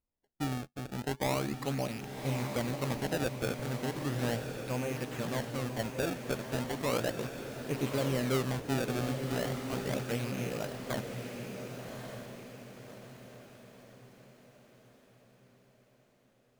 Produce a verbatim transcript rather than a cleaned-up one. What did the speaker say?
un poco ahí como en, en con esto no tiene el no me decepcionó el concepto, pero está un poco de rato. Estoy planeando ir más cuidar de la al Reino Unido, la verdad.